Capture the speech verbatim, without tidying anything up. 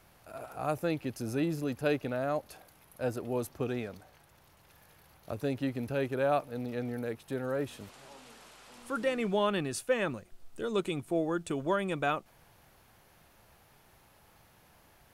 I think it's as easily taken out as it was put in. I think you can take it out in, the, in your next generation. For Danny Juan and his family, they're looking forward to worrying about